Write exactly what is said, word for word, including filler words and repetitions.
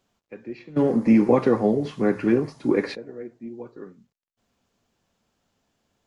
Additional dewater holes were drilled to accelerate dewatering.